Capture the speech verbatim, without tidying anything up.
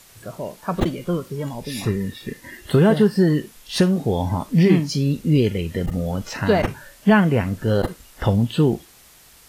时候，他不是也都有这些毛病吗？是是，主要就是生活哈、哦、日积月累的摩擦、嗯，对，让两个同住